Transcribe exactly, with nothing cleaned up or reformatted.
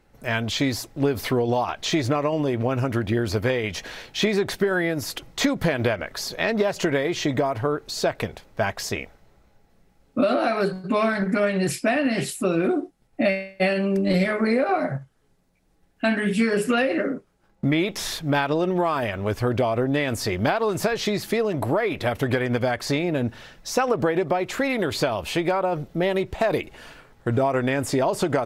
And she's lived through a lot. She's not only one hundred years of age, she's experienced two pandemics. And yesterday, she got her second vaccine. Well, I was born during the Spanish flu, and here we are, one hundred years later. Meet Madeline Ryan with her daughter Nancy. Madeline says she's feeling great after getting the vaccine and celebrated by treating herself. She got a mani-pedi. Her daughter Nancy also got